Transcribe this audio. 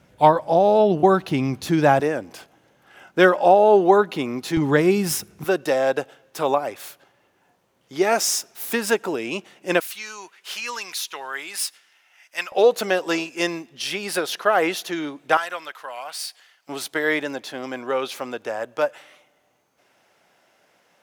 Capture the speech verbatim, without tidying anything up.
are all working to that end. They're all working to raise the dead to life. Yes, physically, in a few healing stories, and ultimately in Jesus Christ, who died on the cross, was buried in the tomb, and rose from the dead. But